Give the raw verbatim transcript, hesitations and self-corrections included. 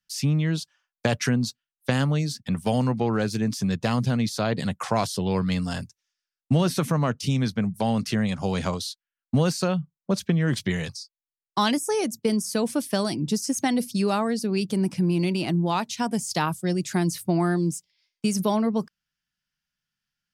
seniors, veterans, families, and vulnerable residents in the downtown east side and across the Lower Mainland. Melissa from our team has been volunteering at Holy House. Melissa, what's been your experience? Honestly, it's been so fulfilling just to spend a few hours a week in the community and watch how the staff really transforms these vulnerable